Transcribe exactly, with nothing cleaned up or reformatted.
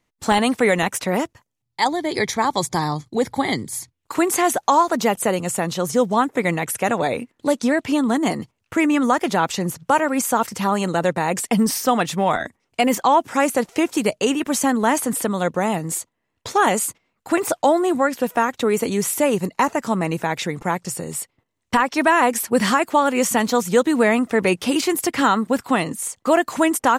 Planning for your next trip? Elevate your travel style with Quince. Quince has all the jet-setting essentials you'll want for your next getaway, like European linen, premium luggage options, buttery soft Italian leather bags, and so much more. And is all priced at fifty to eighty percent less than similar brands. Plus, Quince only works with factories that use safe and ethical manufacturing practices. Pack your bags with high-quality essentials you'll be wearing for vacations to come with Quince. Go to quince dot